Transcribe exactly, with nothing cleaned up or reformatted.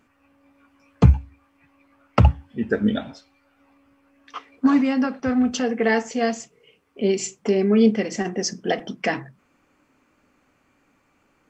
Y terminamos. Muy bien, doctor, muchas gracias. Este, muy interesante su plática.